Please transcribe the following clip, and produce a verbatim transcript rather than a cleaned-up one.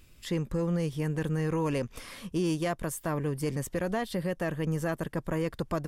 чым пэўныя гендерныя ролі. І я прадстаўлю ўдзельніц перадачы, гэта арганізатарка праекту «Падвал